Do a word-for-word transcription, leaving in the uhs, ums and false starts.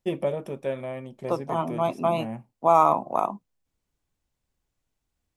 Sí, paro total, no hay ni clases Total, no hay, virtuales no ni hay, nada. wow, wow.